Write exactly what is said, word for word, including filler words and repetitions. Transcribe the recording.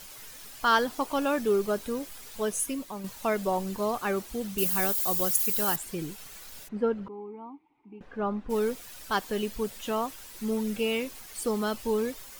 পালসকলৰ দুৰ্গটো পশ্চিম অংশৰ বংগ আৰু পূব বিহাৰত অৱস্থিত আছিল, য'ত গৌড়, বিক্ৰমপুৰ, পাটলিপুত্ৰ, মুংগেৰ, সোমাপুৰ,